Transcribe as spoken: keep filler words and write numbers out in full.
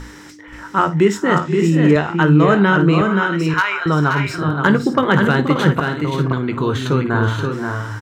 Uh, business, uh, business, si uh, Alona, si, uh, Alona, may, Alona, kamusta? Ano po bang advantage, advantage ng negosyo na